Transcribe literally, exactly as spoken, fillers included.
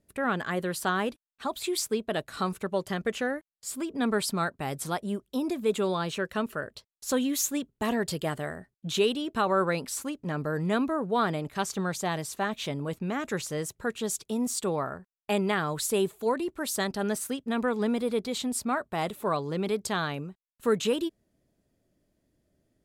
on either side helps you sleep at a comfortable temperature, Sleep Number smart beds let you individualize your comfort, so you sleep better together. J D Power ranks Sleep Number number one in customer satisfaction with mattresses purchased in-store. And now save forty percent on the Sleep Number limited edition smart bed for a limited time. For J D